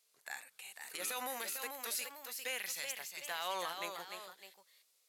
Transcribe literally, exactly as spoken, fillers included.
tärkeää. Ja se on mun mielestä tosi, tosi perseestä pitää olla niinku, niinku